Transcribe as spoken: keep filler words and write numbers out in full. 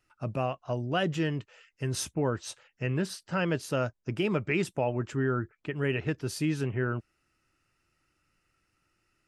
about a legend in sports. And this time it's uh, the game of baseball, which we are getting ready to hit the season here.